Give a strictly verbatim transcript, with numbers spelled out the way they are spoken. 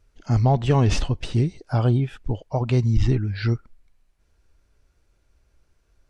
Un mendiant estropié arrive pour organiser le jeu.